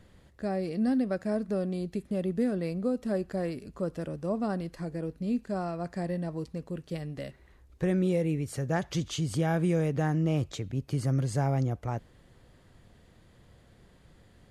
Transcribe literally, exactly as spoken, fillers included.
Kai nane vacardo ni ticneribe olengo, tai kai kotarodovani tagarotnika vakarena vutne kurkende. Premijer Ivica Dačić izjavio je da neće biti zamrzavanja plata.